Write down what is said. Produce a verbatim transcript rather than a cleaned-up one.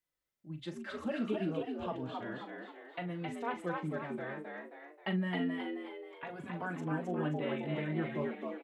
we just couldn't get you a publisher. And then we stopped working together. And then I was in Barnes and Noble one day and there your book